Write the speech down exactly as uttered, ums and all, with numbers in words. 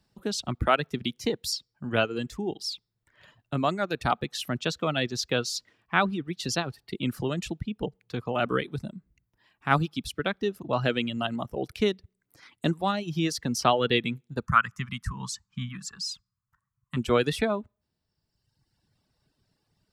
focus on productivity tips rather than tools. Among other topics, Francesco and I discuss how he reaches out to influential people to collaborate with him, how he keeps productive while having a nine-month-old kid, and why he is consolidating the productivity tools he uses. Enjoy the show!